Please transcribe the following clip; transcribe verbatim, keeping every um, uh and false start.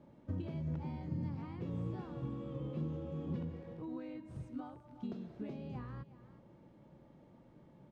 and handsome with smoky gray eyes.